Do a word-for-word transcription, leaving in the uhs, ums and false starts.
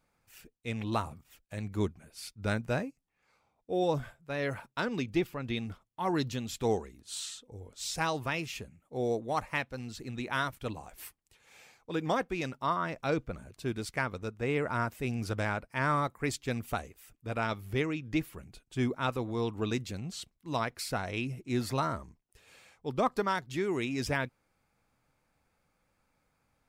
in love and goodness, don't they? Or they're only different in origin stories or salvation or what happens in the afterlife. Well, it might be an eye-opener to discover that there are things about our Christian faith that are very different to other world religions, like, say, Islam. Well, Doctor Mark Jury is our